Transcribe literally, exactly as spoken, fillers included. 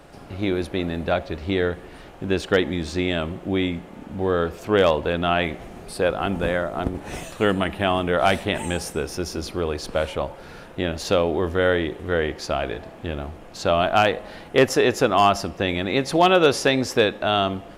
He was being inducted here in this great museum. We were thrilled, and I said, I'm there, I'm cleared my calendar, I can't miss this, this is really special. You know, so we're very, very excited, you know. So I, I it's, it's an awesome thing, and it's one of those things that um,